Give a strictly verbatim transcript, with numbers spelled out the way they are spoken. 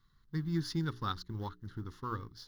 Maybe you've seen a Flaskin walking through the furrows.